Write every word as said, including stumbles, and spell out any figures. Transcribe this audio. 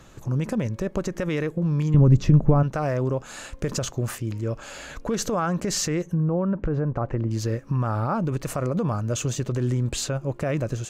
economicamente, potete avere un minimo di cinquanta euro per ciascun figlio. Questo anche se non presentate l'I S E E, ma dovete fare la domanda sul sito dell'I N P S, ok? Date sul